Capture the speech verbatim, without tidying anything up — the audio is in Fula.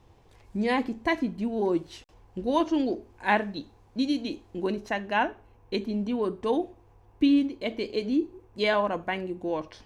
Nyaaki tati diwooji gootu ngu ardi ɗiɗi ɗi ngoni caggal eti ndiwo dow piindi ete eɗi ƴeewra bangi gooto